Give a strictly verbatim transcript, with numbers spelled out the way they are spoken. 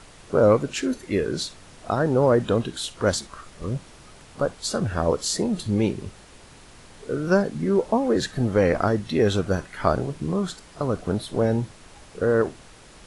Well, the truth is, I know I don't express it properly, but somehow it seemed to me that you always convey ideas of that kind with most eloquence when, er,